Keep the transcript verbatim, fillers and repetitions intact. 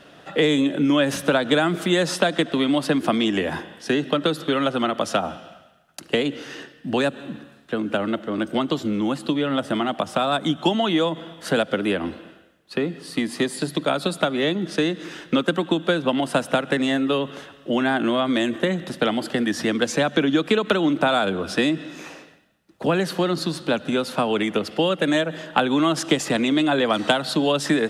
en nuestra gran fiesta que tuvimos en familia. ¿Sí? ¿Cuántos estuvieron la semana pasada? ¿Okay? Voy a preguntar una pregunta. ¿Cuántos no estuvieron la semana pasada y como yo se la perdieron? ¿Sí? Si, si este es tu caso, está bien, ¿sí? No te preocupes, vamos a estar teniendo una nuevamente. Esperamos que en diciembre sea. Pero yo quiero preguntar algo, ¿sí? ¿Cuáles fueron sus platillos favoritos? ¿Puedo tener algunos que se animen a levantar su voz y de,